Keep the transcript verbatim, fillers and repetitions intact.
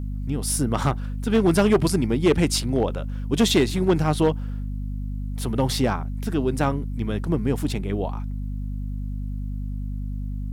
你有事吗？这篇文章又不是你们业配请我的。我就写信问他说，什么东西啊？这个文章你们根本没有付钱给我啊。